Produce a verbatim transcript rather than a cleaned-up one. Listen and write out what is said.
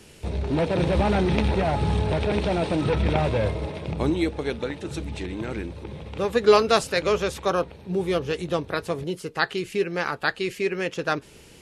Motoryzowana milicja zakończa naszą defiladę. Oni opowiadali to, co widzieli na rynku. No wygląda z tego, że skoro mówią, że idą pracownicy takiej firmy, a takiej firmy, czy tam